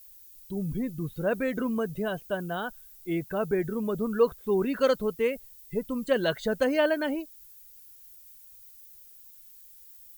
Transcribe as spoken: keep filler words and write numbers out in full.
तुम्ही दुसऱ्या बेडरूममध्ये असताना एका बेडरूममधून लोक चोरी करत होते हे तुमच्या लक्षातही आलं नाही?